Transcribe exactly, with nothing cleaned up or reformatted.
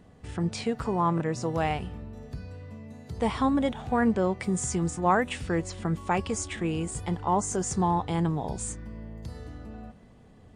from two kilometers away. The helmeted hornbill consumes large fruits from ficus trees and also small animals.